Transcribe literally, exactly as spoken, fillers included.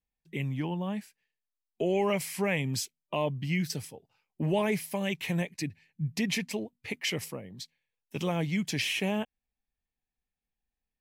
in your life, Aura frames are beautiful, Wi-Fi connected digital picture frames that allow you to share